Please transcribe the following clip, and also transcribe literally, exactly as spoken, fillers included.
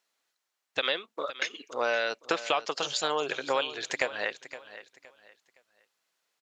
تمام، والطفل عنده تلتاشر سنة هو اللي اللي هو اللي ارتكبها يعني.